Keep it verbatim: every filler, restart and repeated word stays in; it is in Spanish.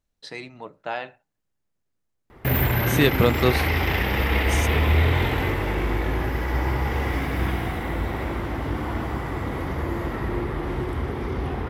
ser inmortal. Sí, de pronto.